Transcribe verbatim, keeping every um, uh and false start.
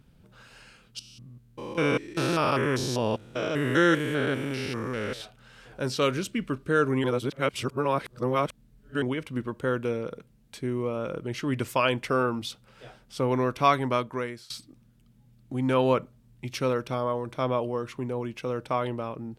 And so just be prepared when you're we have to be prepared to to uh, make sure we define terms. Yeah. So when we're talking about grace, we know what each other are talking about. When we're talking about works, we know what each other are talking about. And